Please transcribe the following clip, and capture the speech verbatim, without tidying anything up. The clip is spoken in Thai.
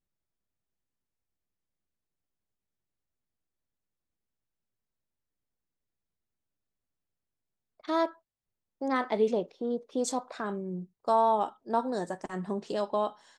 ถ้างานอดิเรกที่พี่ชอบทำก็นอกเหนือจากการท่องเที่ยวก็